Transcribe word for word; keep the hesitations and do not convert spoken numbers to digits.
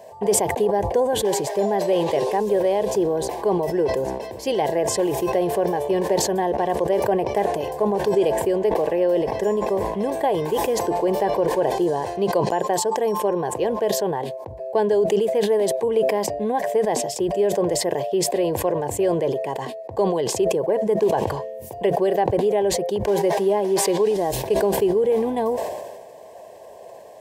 Desactiva todos los sistemas de intercambio de archivos como Bluetooth. Si la red solicita información personal para poder conectarte, como tu dirección de correo electrónico, nunca indiques tu cuenta corporativa ni compartas otra información personal. Cuando utilices redes públicas, no accedas a sitios donde se registre información delicada, como el sitio web de tu banco. Recuerda pedir a los equipos de T I y seguridad que configuren una U